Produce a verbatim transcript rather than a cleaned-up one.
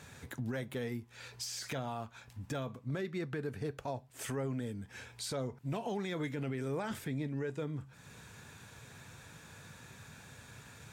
reggae, ska, dub, maybe a bit of hip-hop thrown in. So not only are we going to be laughing in rhythm,